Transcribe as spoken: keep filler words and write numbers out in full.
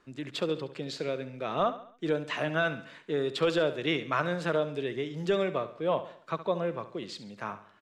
리처드 도킨스라든가 이런 다양한 저자들이 많은 사람들에게 인정을 받고요, 각광을 받고 있습니다.